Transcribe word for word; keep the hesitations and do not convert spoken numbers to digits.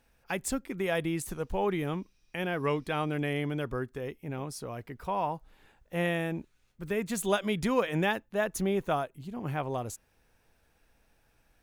I took the I Ds to the podium and I wrote down their name and their birthday, you know, so I could call. And but they just let me do it. And that that to me, I thought, you don't have a lot of